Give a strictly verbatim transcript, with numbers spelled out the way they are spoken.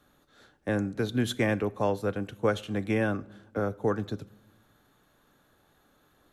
And this new scandal calls that into question again, uh, according to the